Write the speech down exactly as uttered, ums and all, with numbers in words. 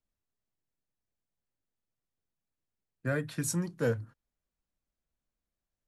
Yani kesinlikle.